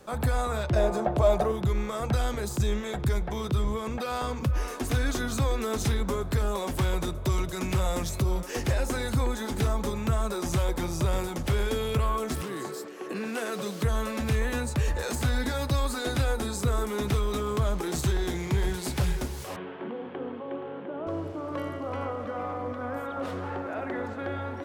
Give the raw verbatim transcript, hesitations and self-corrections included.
Около этим подругам мадаме, с ними как будто Ван Дамм. Слышишь, звон наших бокалов, это только наш стол. Если хочешь грамм, то надо заказать апероль шприц. Нету границ, если готов слетать с нами, то давай пристегнись.